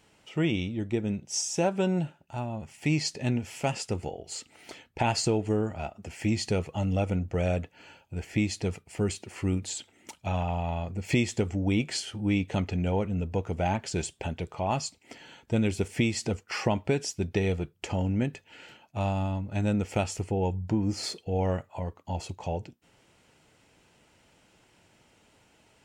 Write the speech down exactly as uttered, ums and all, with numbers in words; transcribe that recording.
Three, you're given seven uh, feasts and festivals. Passover, uh, the Feast of Unleavened Bread, the Feast of First Fruits, uh, the Feast of Weeks. We come to know it in the book of Acts as Pentecost. Then there's the Feast of Trumpets, the Day of Atonement, um, and then the Festival of Booths, or, or also called